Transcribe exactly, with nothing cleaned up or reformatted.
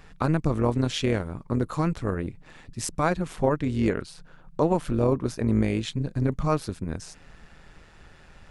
Anna Pavlovna Scherer, on the contrary, despite her forty years, overflowed with animation and impulsiveness.